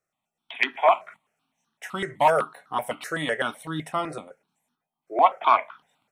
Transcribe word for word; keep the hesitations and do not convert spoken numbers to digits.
Tree puck? Tree bark off a tree. I got three tons of it. What puck?